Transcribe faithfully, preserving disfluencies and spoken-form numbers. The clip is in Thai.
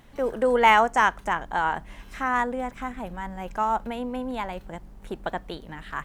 ดูดูแล้วจากจากค่าเลือดค่าไขมันอะไรก็ไม่ไม่มีอะไรผิดปกตินะคะ